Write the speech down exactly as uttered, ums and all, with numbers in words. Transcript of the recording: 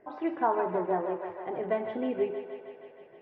Helps recover the relics and eventually reach